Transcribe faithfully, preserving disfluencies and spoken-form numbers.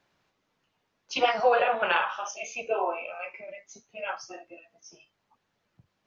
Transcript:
Ti'n anghywir am hwnna achos es i ddoe a mae'n cymryd tipyn o amser i gyrraedd y tŷ.